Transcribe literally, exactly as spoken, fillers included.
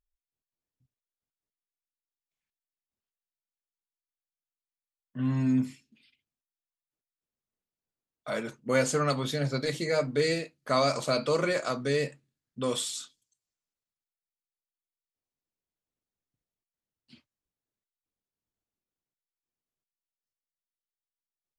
Mm, a ver, voy a hacer una posición estratégica. B, caba- o sea, torre a B dos.